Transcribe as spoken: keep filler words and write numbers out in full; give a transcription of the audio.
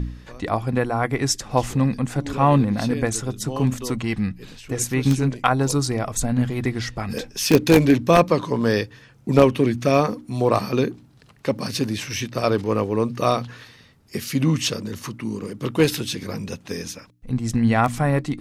die auch in der Lage ist, Hoffnung und Vertrauen in eine bessere Zukunft zu geben. Deswegen sind alle so sehr auf seine Rede gespannt. Si attende il Papa come un'autorità morale capace di suscitare buona volontà e fiducia nel futuro, e per questo c'è grande attesa. In diesem Jahr feiert die